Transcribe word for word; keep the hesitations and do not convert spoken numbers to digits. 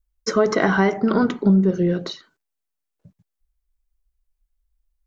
heute erhalten und unberührt.